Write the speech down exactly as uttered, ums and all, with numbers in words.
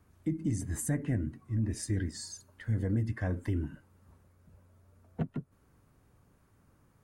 It is the second in the series to have a medical theme.